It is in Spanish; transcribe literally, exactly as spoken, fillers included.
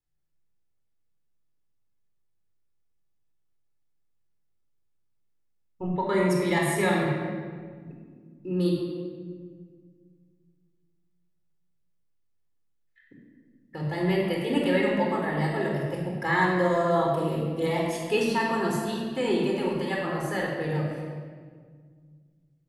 Un poco de inspiración. Mi, Totalmente. Tiene que ver un poco en realidad con lo que estés buscando, que, que, que ya conociste y que te gustaría conocer, pero